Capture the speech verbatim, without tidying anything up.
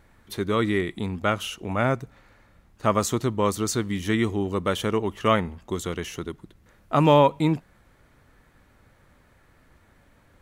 ابتدای این بخش اومد توسط بازرس ویژه حقوق بشر اوکراین گزارش شده بود. اما این